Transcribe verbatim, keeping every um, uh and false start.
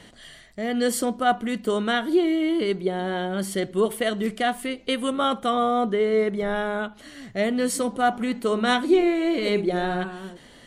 Elles ne sont pas plutôt mariées, eh bien, c'est pour faire du café, et vous m'entendez bien. Elles ne sont pas plutôt mariées, eh bien,